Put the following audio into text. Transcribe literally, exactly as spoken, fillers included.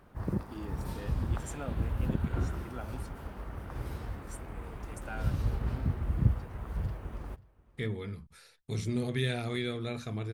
Y, este, y esta escena donde él empieza a sentir la música. Este, está como... Qué bueno. Pues no había oído hablar jamás de